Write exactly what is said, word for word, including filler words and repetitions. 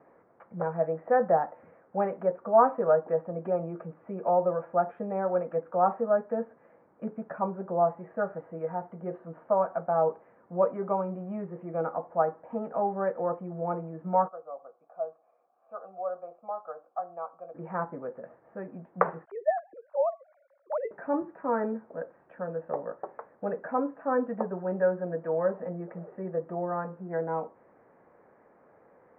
Now, having said that, when it gets glossy like this, and again, you can see all the reflection there, when it gets glossy like this, it becomes a glossy surface. So you have to give some thought about what you're going to use, if you're going to apply paint over it or if you want to use markers over it, because certain water-based markers are not going to be happy with this. So you, you just give that some thought. When it comes time, let's turn this over. When it comes time to do the windows and the doors, and you can see the door on here now,